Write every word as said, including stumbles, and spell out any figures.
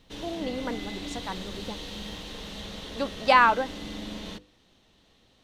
พรุ่งนี้มันวันหยุดราชการหรือยังหยุดยาวด้วย